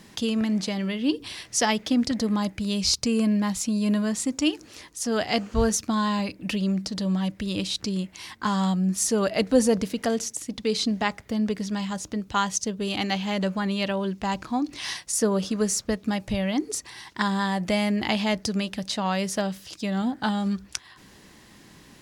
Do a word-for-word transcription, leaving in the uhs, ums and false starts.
came in January. So I came to do my PhD in Massey University. So it was my dream to do my PhD. Um, so it was a difficult situation back then because my husband passed away and I had a one-year-old back home. So he was with my parents. Uh, then I had to make a choice of, you know, um,